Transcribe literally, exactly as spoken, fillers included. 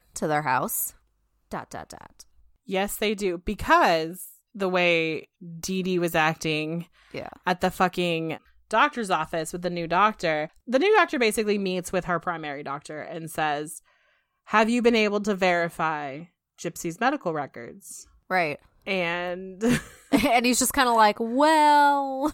to their house. Dot, dot, dot. Yes, they do. Because the way Dee Dee was acting yeah. at the fucking doctor's office with the new doctor, the new doctor basically meets with her primary doctor and says, have you been able to verify Gypsy's medical records? Right. And and he's just kind of like, well,